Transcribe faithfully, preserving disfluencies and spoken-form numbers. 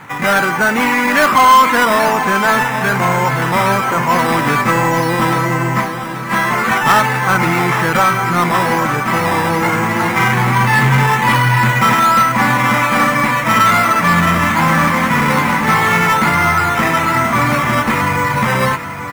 در زمین خاطرات نسل ما حماسه‌های تو، حق همیشه رهنمای تو.